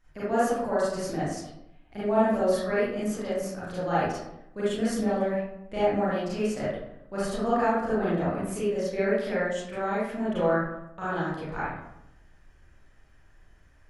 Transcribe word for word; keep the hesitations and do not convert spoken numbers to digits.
It was, of course, dismissed, and one of those great incidents of delight which Miss Miller that morning tasted was to look out of the window and see this very carriage drive from the door unoccupied.